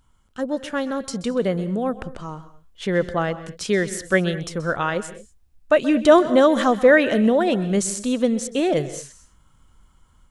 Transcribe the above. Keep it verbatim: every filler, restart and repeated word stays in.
I will try not to do it any more, Papa, she replied, the tears springing to her eyes. But you don't know how very annoying Miss Stevens is.